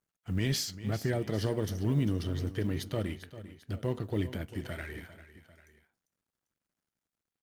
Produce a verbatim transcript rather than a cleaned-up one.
A més, va fer altres obres voluminoses de tema històric, de poca qualitat literària.